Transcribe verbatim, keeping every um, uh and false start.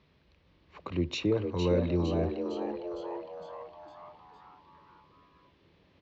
включи лалилу